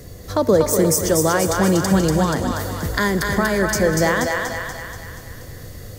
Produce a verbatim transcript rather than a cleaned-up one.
Public since July twenty twenty-one, and prior to that,